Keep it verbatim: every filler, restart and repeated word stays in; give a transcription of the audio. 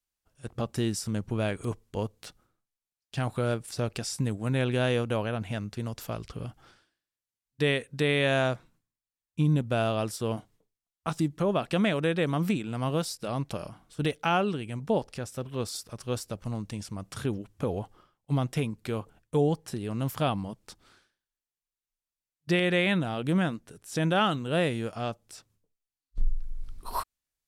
ett parti som är på väg uppåt. Kanske försöka sno en del grejer, och det har redan hänt vid något fall, tror jag. Det, det innebär alltså att vi påverkar mer, och det är det man vill när man röstar, antar jag. Så det är aldrig en bortkastad röst att rösta på någonting som man tror på, och man tänker årtionden framåt. Det är det ena argumentet. Sen det andra är ju att